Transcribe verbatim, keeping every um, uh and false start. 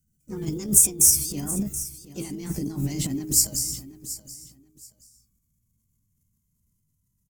dans le Nansensfjord et la mer de Norvège à Namsos.